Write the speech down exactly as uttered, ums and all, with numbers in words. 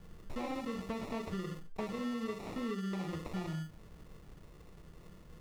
Plan as best I could, as only a fool never can.